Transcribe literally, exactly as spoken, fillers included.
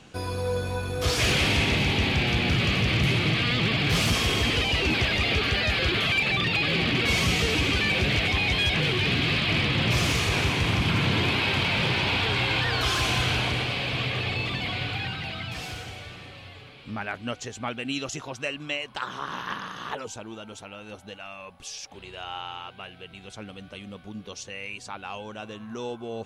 Malas noches, malvenidos hijos del metal. Los saludan los saludos de la obscuridad. Malvenidos al noventa y uno punto seis, a la hora del lobo.